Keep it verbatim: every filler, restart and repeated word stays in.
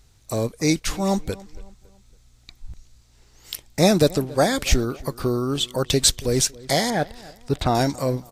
of a trumpet, and that the rapture occurs or takes place at the time of